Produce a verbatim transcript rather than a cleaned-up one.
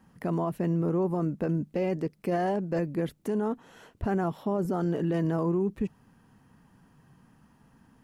کمافن مروان بمبید که بگرتنا پناخازان لنوروپ